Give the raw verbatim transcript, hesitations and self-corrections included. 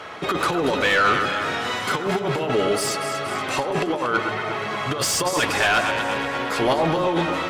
Coca-Cola Bear, Cobra Bubbles, Paul Blart, the Sonic Hat, Colombo,